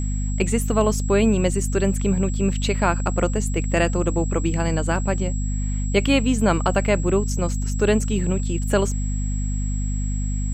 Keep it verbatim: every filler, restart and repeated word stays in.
Existovalo spojení mezi studentským hnutím v Čechách a protesty, které tou dobou probíhaly na západě? Jaký je význam a také budoucnost studentských hnutí v celos